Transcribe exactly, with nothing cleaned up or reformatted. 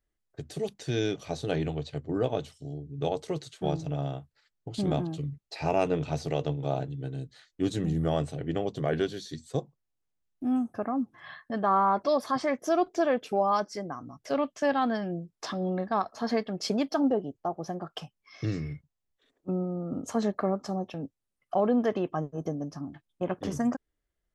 그 트로트 가수나 이런 걸 잘 몰라가지고 너가 트로트 응, 좋아하잖아. 혹시 응, 막 응, 좀 잘하는 가수라던가 아니면은 요즘 응. 유명한 사람 이런 것 좀 알려줄 수 있어? 응, 그럼. 근데 나도 사실 트로트를 좋아하진 않아. 트로트라는 장르가 사실 좀 진입장벽이 있다고 생각해. 음, 음, 사실 그렇잖아. 좀 어른들이 많이 듣는 장르. 이렇게 음, 생각.